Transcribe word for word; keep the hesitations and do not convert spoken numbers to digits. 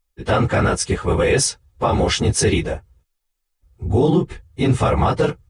Капитан канадских вэ вэ эс, помощница Рида. Голубь, информатор,